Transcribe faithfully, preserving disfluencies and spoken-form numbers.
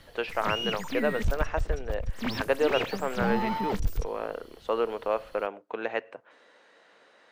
تشرح عندنا وكده، بس انا حاسس ان الحاجات دي اقدر اشوفها من على اليوتيوب، هو المصادر متوفرة من كل حتة.